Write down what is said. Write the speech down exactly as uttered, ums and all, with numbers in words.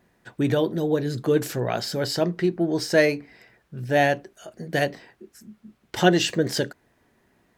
We don't know what is good for us. Or some people will say that that punishments are